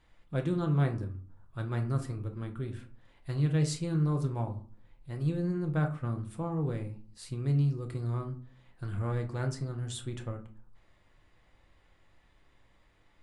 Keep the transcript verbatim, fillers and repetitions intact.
I do not mind them, I mind nothing but my grief, and yet I see and know them all, and even in the background, far away, see Minnie looking on, and her eye glancing on her sweetheart,